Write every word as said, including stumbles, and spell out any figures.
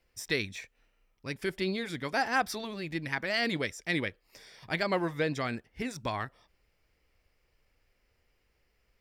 stage. Like fifteen years ago. That absolutely didn't happen. Anyways, anyway, I got my revenge on his bar